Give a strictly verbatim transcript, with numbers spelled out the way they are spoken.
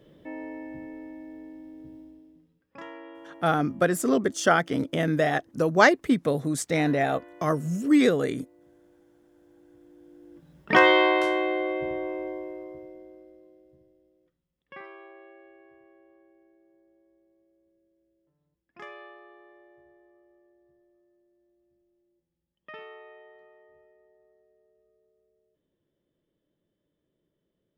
Um, but it's a little bit shocking in that the white people who stand out are really